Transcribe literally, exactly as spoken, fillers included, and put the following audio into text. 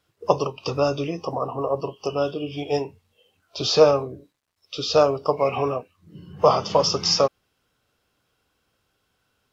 أضرب تبادلي، طبعا هنا أضرب تبادلي في إن تساوي تساوي طبعا هنا واحد فاصلة تسعة